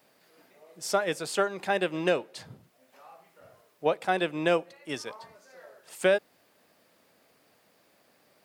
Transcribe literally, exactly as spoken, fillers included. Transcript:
It's a certain kind of note. What kind of note is it? Fed